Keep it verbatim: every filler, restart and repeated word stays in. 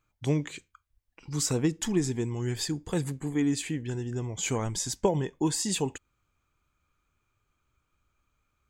Donc, vous savez, tous les événements U F C ou presque, vous pouvez les suivre bien évidemment sur R M C Sport, mais aussi sur le